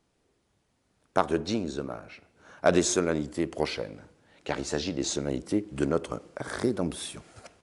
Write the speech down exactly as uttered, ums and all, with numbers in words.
par de dignes hommages à des solennités prochaines, car il s'agit des solennités de notre rédemption.